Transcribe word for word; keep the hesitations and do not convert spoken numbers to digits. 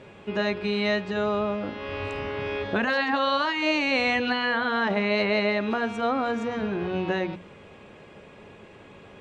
जिंदगी जो रहो न है मज़ो जिंदगी।